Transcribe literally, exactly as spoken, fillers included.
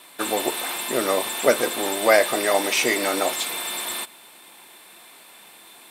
you know, whether it will work on your machine or not.